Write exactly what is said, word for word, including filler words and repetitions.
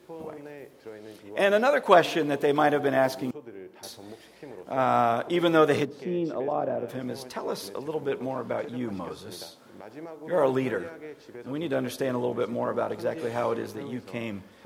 And another question that they might have been asking, uh, even though they had seen a lot out of him, is tell us a little bit more about you, Moses. You're our leader. And we need to understand a little bit more about exactly how it is that you came